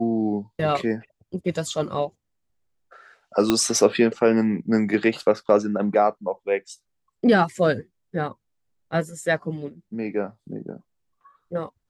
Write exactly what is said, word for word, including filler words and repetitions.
Uh, Ja, okay. geht das schon auch. Also ist das auf jeden Fall ein, ein Gericht, was quasi in deinem Garten auch wächst. Ja, voll. Ja. Also es ist sehr kommun. Mega, mega. Ja.